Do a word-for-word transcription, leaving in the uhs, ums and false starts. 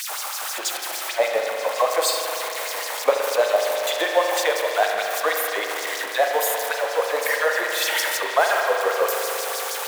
But uh, she did want to say about that briefly. That was, that was encouraged. So, my